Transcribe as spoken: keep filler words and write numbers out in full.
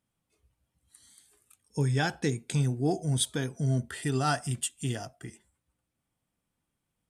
Oyate quem o uns per un pela ich E A P.